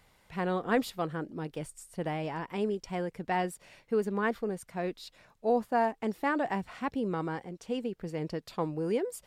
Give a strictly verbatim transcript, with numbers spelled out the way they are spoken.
panel. I'm Siobhan Hunt. My guests today are Amy Taylor-Kabbaz, who is a mindfulness coach, author and founder of Happy Mama, and T V presenter Tom Williams.